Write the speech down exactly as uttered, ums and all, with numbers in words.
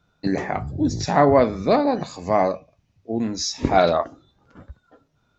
Lḥeqq, ur tettɛawadeḍ ara lexbar ur nṣeḥḥa ara.